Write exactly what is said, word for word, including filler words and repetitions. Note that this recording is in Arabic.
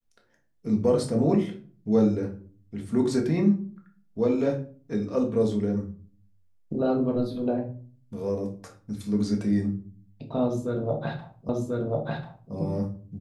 البارستامول ولا الفلوكزيتين ولا الالبرازولام؟ لا، البرازيلية. غلط، الفلوكزيتين. بتهزر بقى، بتهزر بقى. اه.